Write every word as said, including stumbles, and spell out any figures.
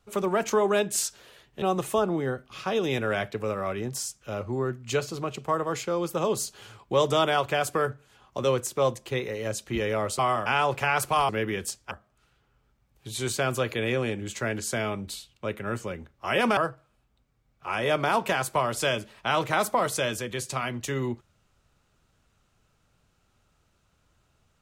For the retro rents and on the fun, we are highly interactive with our audience, uh, who are just as much a part of our show as the hosts. Well done, Al Casper. Although it's spelled K A S P A R. So Al Casper. Maybe it's... It just sounds like an alien who's trying to sound like an earthling. I am Al. I am Al Caspar says. Al Caspar says it is time to...